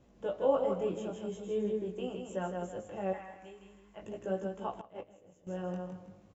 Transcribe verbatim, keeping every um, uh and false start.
The old adage of history repeating itself is apparently applicable to pop acts as well.